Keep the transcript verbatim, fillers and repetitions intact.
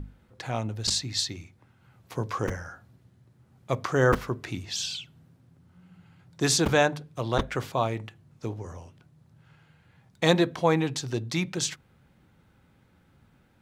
town of Assisi for prayer, a prayer for peace. This event electrified the world, and it pointed to the deepest